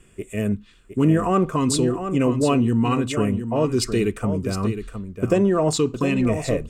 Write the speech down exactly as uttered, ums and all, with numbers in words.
And when you're on console, you're on you know, console, one, you're monitoring you know, one, you're all monitoring this data coming down, data coming down, but then you're also planning, then you're ahead. Also